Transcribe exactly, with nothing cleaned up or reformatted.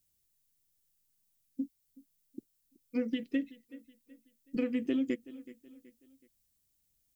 Repite, repite lo que...